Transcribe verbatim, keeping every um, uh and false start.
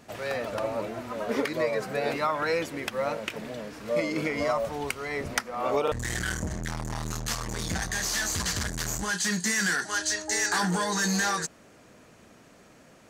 Man, dog. You niggas, man, y'all raised me, bro. Yeah, y'all fools raised me, dog. What up? Lunch and dinner. I'm rolling out.